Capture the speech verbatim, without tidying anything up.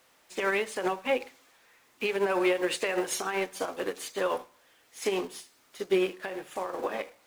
mysterious and opaque. Even though we understand the science of it, it still seems to be kind of far away.